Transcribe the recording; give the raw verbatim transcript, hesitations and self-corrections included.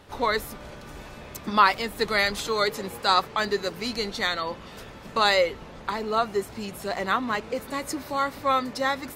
of course, my Instagram shorts and stuff under the vegan channel, but I love this pizza, and I'm like, it's not too far from Javik's